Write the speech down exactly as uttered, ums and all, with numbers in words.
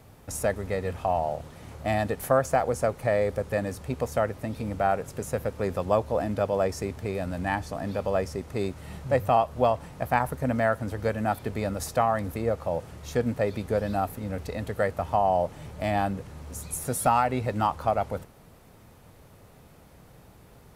a segregated hall. And at first that was okay, but then as people started thinking about it, specifically the local N double A C P and the national N double A C P, they thought, well, if African Americans are good enough to be in the starring vehicle, shouldn't they be good enough, you know, to integrate the hall? And society had not caught up with